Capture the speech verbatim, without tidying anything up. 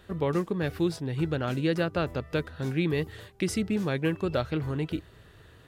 border को महफूज नहीं बना लिया जाता तब तक हंगरी में किसी भी माइग्रेंट को दाखिल होने की